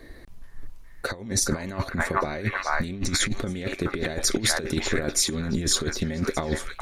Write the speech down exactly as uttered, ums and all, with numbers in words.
Kaum ist Weihnachten vorbei, nehmen die Supermärkte bereits Osterdekorationen in ihr Sortiment auf.